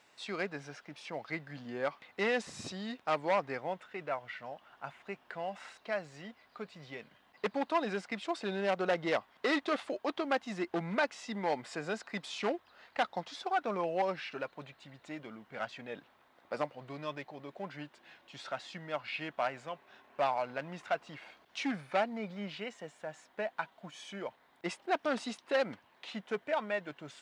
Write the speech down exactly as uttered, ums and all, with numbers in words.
assurer des inscriptions régulières et ainsi avoir des rentrées d'argent à fréquence quasi quotidienne. Et pourtant, les inscriptions, c'est le nerf de la guerre. Et il te faut automatiser au maximum ces inscriptions, car quand tu seras dans le rush de la productivité, de l'opérationnel, par exemple en donnant des cours de conduite, tu seras submergé par exemple par l'administratif, tu vas négliger ces aspects à coup sûr. Et si tu n'as pas un système qui te permet de te